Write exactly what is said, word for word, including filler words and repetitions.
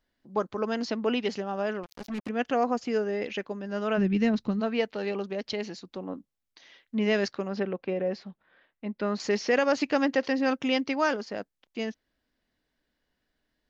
bueno, por lo menos en Bolivia se llamaba Error. Mi primer trabajo ha sido de recomendadora de videos, cuando no había todavía los V H S, tú no, ni debes conocer lo que era eso. Entonces, era básicamente atención al cliente igual, o sea, tienes